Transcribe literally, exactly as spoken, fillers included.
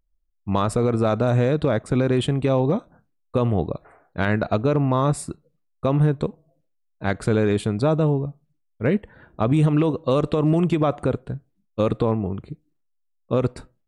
मास अगर ज़्यादा है तो एक्सेलरेशन क्या होगा, कम होगा, एंड अगर मास कम है तो एक्सेलरेशन ज़्यादा होगा, राइट। अभी हम लोग अर्थ और मून की बात करते हैं, अर्थ और मून की। अर्थ